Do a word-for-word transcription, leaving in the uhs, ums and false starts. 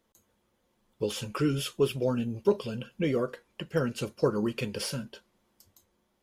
Wilson Cruz was born in Brooklyn, New York, to parents of Puerto Rican descent.